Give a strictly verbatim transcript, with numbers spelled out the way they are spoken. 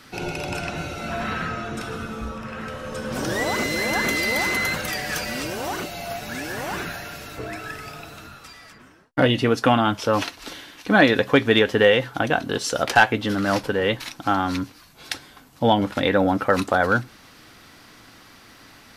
Alright YouTube, what's going on? So, come out here with a quick video today. I got this uh, package in the mail today, um, along with my eight oh one carbon fiber.